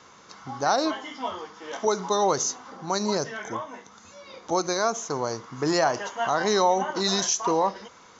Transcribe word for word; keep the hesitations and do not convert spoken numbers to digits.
Дай подбрось монетку. Подбрасывай, блядь, орел или что?